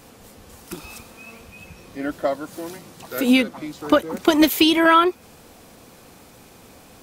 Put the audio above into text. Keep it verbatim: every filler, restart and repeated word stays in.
Inner cover for me. That's you that piece right put, there. Putting the feeder on?